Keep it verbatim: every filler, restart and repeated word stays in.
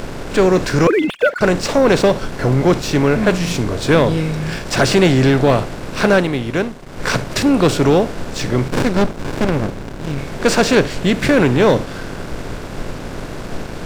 적으로 들어가는 차원에서 병고침을 해주신 거죠. 예. 자신의 일과 하나님의 일은 같은 것으로 지금 태급하는 겁니다. 예. 그러니까 사실 이 표현은요,